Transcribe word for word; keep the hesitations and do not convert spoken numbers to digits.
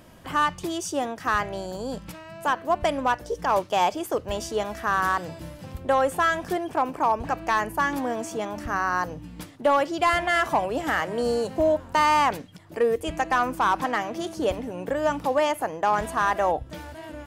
ธาตุที่เชียงคานนี้จัดว่าเป็นวัดที่เก่าแก่ที่สุดในเชียงคานโดยสร้างขึ้นพร้อมๆกับการสร้างเมืองเชียงคานโดยที่ด้านหน้าของวิหารมีรูปแต้มหรือจิตรกรรมฝาผนังที่เขียนถึงเรื่องพระเวสสันดรชาดก